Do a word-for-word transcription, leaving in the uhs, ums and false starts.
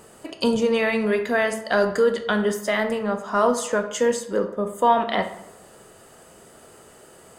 Engineering requires a good understanding of how structures will perform at